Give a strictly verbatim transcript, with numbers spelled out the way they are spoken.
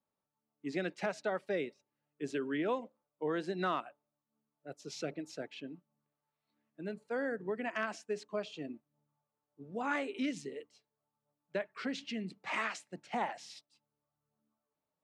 He's going to test our faith. Is it real or is it not? That's the second section. And then third, we're going to ask this question. Why is it that Christians pass the test?